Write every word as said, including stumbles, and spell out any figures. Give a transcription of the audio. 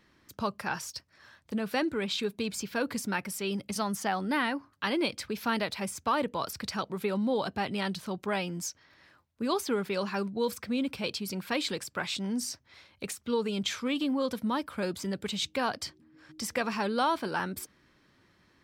podcast. The November issue of B B C Focus magazine is on sale now, and in it we find out how spider bots could help reveal more about Neanderthal brains. We also reveal how wolves communicate using facial expressions, explore the intriguing world of microbes in the British gut, discover how lava lamps